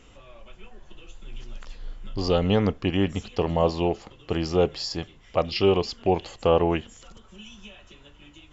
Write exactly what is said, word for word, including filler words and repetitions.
замена передних тормозов при записи паджеро спорт два